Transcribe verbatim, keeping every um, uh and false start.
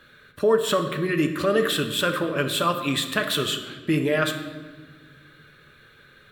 Reports on community clinics in Central and Southeast Texas being asked